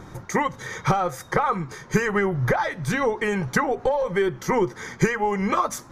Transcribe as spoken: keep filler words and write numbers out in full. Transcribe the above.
truth has come. He will guide you into all the truth. He will not